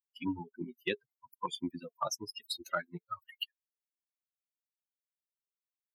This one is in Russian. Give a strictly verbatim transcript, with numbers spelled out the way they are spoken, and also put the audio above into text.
Консультативного комитета по вопросам безопасности в Центральной Африке.